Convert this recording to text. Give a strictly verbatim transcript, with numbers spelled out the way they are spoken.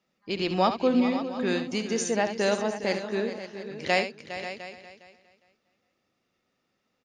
Il est moins connu que des dessinateurs tels que Greg